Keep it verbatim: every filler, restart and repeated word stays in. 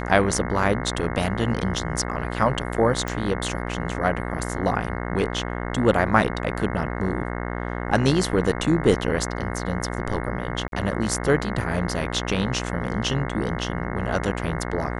I was obliged to abandon engines on account of forest tree obstructions right across the line, which, do what I might, I could not move. And these were the two bitterest incidents of the pilgrimage, and at least thirty times I exchanged from engine to engine when other trains blocked